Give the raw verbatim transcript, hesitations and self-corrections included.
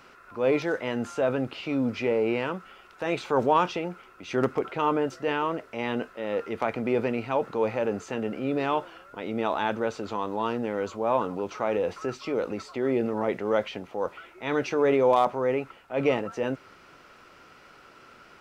Glazier N seven Q J M. Thanks for watching. Be sure to put comments down, and uh, if I can be of any help, go ahead and send an email. My email address is online there as well, and we'll try to assist you, or at least steer you in the right direction for amateur radio operating. Again, it's N